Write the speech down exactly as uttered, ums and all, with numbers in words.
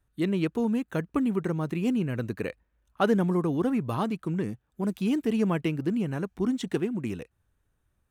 என்னை எப்பவுமே கட் பண்ணி விடுற மாதிரியே நீ நடந்துக்கற, அது நம்மளோட உறவை பாதிக்கும்னு உனக்கு ஏன் தெரிய மாட்டேங்குதுன்னு என்னால புரிஞ்சுக்கவே முடியல.